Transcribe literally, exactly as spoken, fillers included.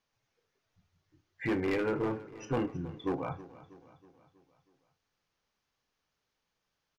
Für mehrere Stunden sogar.